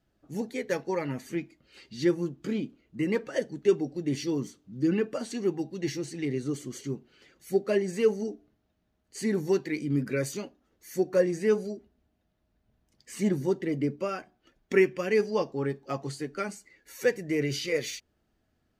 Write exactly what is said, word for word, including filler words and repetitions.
Vous qui êtes encore en Afrique, je vous prie de ne pas écouter beaucoup de choses, de ne pas suivre beaucoup de choses sur les réseaux sociaux. Focalisez-vous sur votre immigration, focalisez-vous sur votre départ, préparez-vous à, à conséquence, faites des recherches.